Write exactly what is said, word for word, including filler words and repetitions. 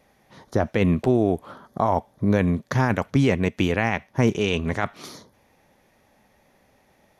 จะเป็นผู้ออกเงินค่าดอกเบี้ยในปีแรกให้เองนะครับ